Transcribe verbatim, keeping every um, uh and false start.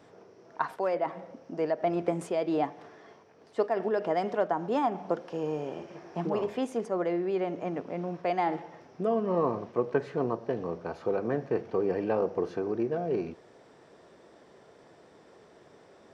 afuera de la penitenciaría. Yo calculo que adentro también, porque es muy no. difícil sobrevivir en, en, en un penal. No, no, protección no tengo acá, solamente estoy aislado por seguridad y...